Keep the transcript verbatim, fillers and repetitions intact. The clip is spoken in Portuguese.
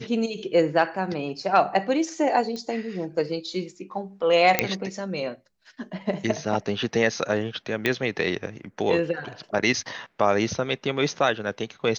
Piquenique, exatamente. Ó, é por isso que a gente está indo junto, a gente se A completa no gente tem- pensamento. Exato, a gente tem essa, a gente tem a mesma ideia. E, pô, Exato. Paris, Paris também tem o meu estágio, né? Tem que conhecer